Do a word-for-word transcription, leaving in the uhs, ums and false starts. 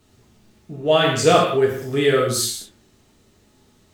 winds up with Leo's